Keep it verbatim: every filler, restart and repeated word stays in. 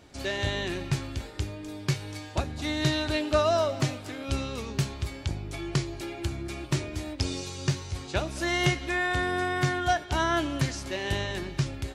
What you've been going through, Chelsea girl, I understand.